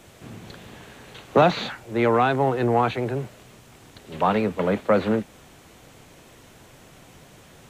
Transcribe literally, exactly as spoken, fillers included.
Thus, the arrival in Washington, the body of the late president,